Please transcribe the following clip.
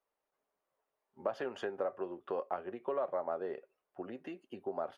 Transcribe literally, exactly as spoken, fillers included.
Va ser un centre productor agrícola, ramader, polític i comercial.